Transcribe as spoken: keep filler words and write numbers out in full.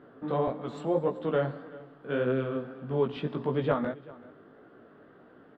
To słowo, które było dzisiaj tu powiedziane,